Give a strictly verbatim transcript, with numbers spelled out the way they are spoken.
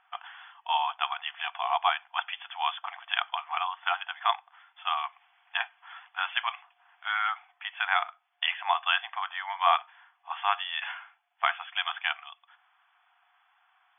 Og der var lige flere på arbejde, vores pizza tog også kun en kvarter, og den var allerede færdig, da vi kom. Så ja, lad os se på den. Øh, pizzaen her, ikke så meget dressing på, lige umiddelbart. Og så har de faktisk også glemt at skære den ud.